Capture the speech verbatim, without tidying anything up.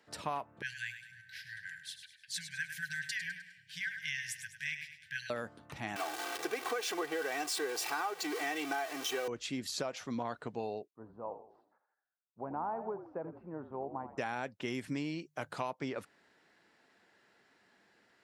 top billing recruiters. So without further ado, here is the Big Biller panel. The big question we're here to answer is, how do Annie, Matt, and Joe achieve such remarkable results? When I was seventeen years old, my dad gave me a copy of